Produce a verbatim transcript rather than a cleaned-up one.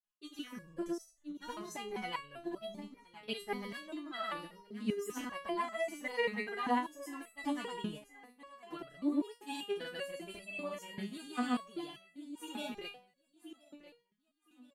Segundos. Vamos a inhalarlo. Exhalarlo mal. Y usar palabras rememoradas cada día. Por muy que nos desempeñemos en el día a día. Siempre.